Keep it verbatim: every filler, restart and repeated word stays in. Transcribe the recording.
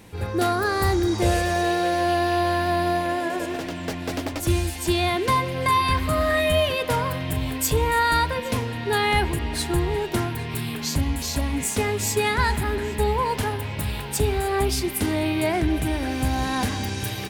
暖的姐姐妹妹花一朵，瞧得人儿无处躲。上上下下看不够，家是醉人的。